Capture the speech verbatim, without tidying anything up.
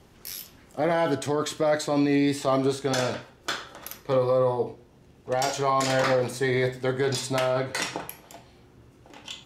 I don't have the torque specs on these, so I'm just gonna put a little ratchet on there and see if they're good and snug.